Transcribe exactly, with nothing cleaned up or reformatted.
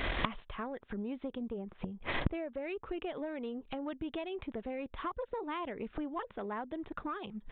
has talent for music and dancing. They are very quick at learning and would be getting to the very top of the ladder if we once allowed them to climb.